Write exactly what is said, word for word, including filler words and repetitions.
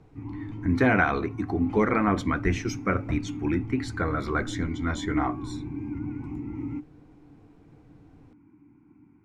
En general, hi concorren els mateixos partits polítics que en les eleccions nacionals.